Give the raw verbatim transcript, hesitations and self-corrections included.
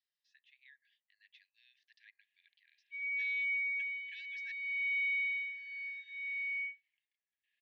sent you here and that you love the Tighten Up podcast. Um, you know, it was the